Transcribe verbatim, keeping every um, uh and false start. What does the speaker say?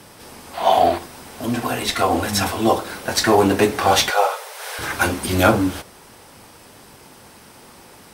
Oh, wonder where he's going. Let's have a look. Let's go in the big posh car. And, you know...